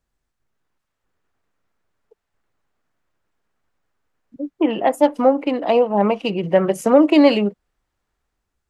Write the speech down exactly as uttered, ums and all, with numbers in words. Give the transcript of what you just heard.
للأسف ممكن، أيوة فهماكي جدا، بس ممكن اللي